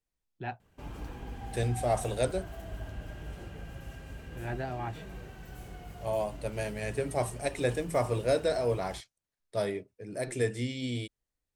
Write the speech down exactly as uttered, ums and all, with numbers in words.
لا. تنفع في الغداء؟ غدا او عشاء. اه تمام، يعني تنفع في أكلة، تنفع في الغداء أو العشاء. طيب الأكلة دي